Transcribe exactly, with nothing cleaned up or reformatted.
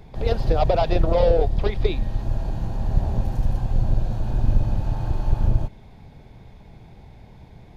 Instant, I bet I didn't roll three feet.